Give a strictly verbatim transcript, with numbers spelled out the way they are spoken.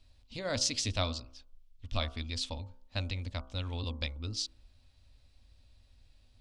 Here are sixty thousand, replied Phileas Fogg, handing the captain a roll of bank bills.